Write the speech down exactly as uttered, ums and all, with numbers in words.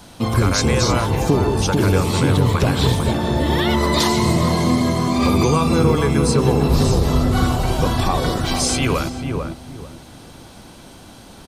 Королева закаленная в бою. В главной роли Люси Лоуренс. Сила.